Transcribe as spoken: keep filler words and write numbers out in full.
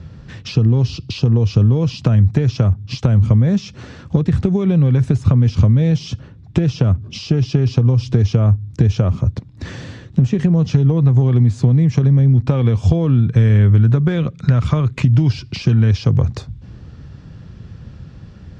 שלוש שלוש שלוש שתיים תשע שתיים חמש, או תכתבו אלינו אל אפס חמש חמש תשע שש שש שלוש תשע תשע אחת. נמשיך עם עוד שאלות, נעבור אל המסרונים, שואלים האם מותר לאכול אה, ולדבר לאחר קידוש של שבת.